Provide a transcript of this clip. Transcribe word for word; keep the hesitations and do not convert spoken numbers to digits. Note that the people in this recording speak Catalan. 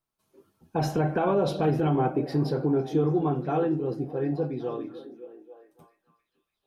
Es tractava d'espais dramàtics sense connexió argumental entre els diferents episodis.